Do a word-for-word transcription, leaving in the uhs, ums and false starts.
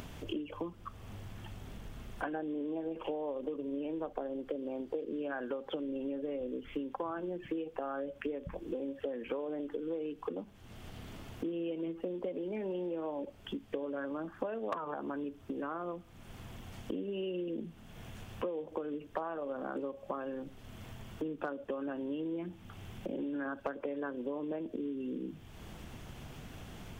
hijos. A la niña dejó durmiendo aparentemente y al otro niño de cinco años sí estaba despierto. Le encerró dentro del vehículo y en ese interín el niño quitó el arma de fuego, habrá manipulado y provocó el disparo, ¿verdad? Lo cual impactó a la niña en una parte del abdomen y